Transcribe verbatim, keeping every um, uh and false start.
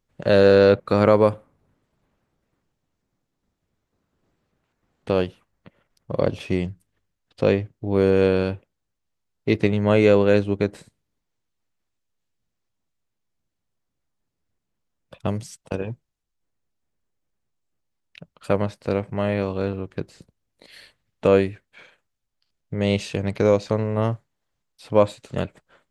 آه كهربا. طيب. وألفين. طيب و ايه تاني؟ مية وغاز وكده. خمسة آلاف. خمسة آلاف مية وغاز وكده. طيب. ماشي، احنا كده وصلنا سبعة وستين ألف.